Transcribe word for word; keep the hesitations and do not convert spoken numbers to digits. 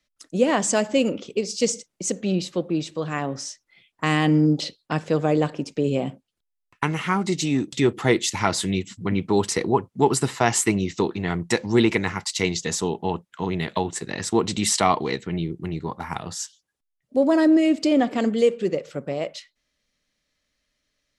yeah, so I think it's just, it's a beautiful, beautiful house. And I feel very lucky to be here. And how did you do you approach the house when you when you bought it? What what was the first thing you thought, you know, I'm de- really going to have to change this or, or or you know alter this? What did you start with when you when you got the house? Well, when I moved in, I kind of lived with it for a bit,